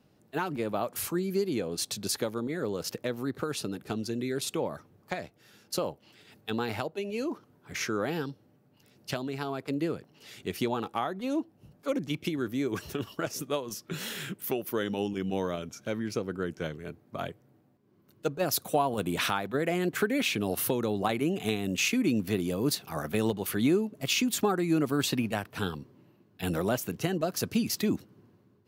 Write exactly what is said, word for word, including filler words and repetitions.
And I'll give out free videos to discover mirrorless to every person that comes into your store. Okay, so am I helping you? I sure am. Tell me how I can do it. If you want to argue, go to D P Review with the rest of those full frame only morons. Have yourself a great time, man. Bye. The best quality hybrid and traditional photo lighting and shooting videos are available for you at shoot smarter university dot com. And they're less than ten bucks a piece, too.